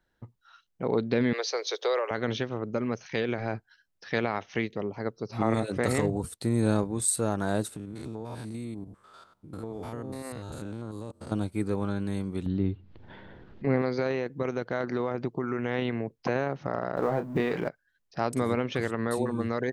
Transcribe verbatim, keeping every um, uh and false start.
لو قدامي مثلا ستارة ولا حاجة أنا شايفها في الضلمة، تخيلها تخيلها عفريت ولا حاجة بتتحرك، لا انت فاهم؟ خوفتني ده. بص انا قاعد في البيت لوحدي والجو حر، بس خلينا انا كده وانا نايم بالليل. وأنا زيك برضك قاعد لوحدي كله نايم وبتاع، فالواحد بيقلق. ساعات ما بنامش غير لما أول ما خوفتني. النهار